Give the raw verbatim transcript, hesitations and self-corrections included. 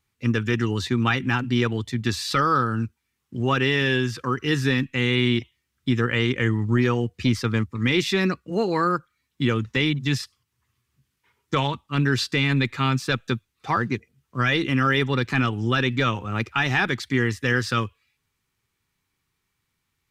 individuals who might not be able to discern what is or isn't a either a, a real piece of information, or, you know, they just don't understand the concept of targeting, right? And are able to kind of let it go. Like I have experience there. So